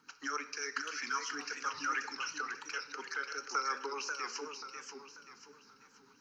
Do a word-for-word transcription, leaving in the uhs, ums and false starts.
Priorité k финансовите партньори, които подкрепят българския футбол.